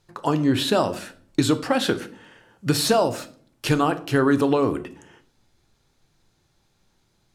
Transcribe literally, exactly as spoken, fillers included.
on yourself is oppressive. The self cannot carry the load.